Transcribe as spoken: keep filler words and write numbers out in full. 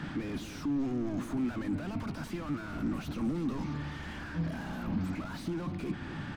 Eh, su fundamental aportación a nuestro mundo eh, ha sido que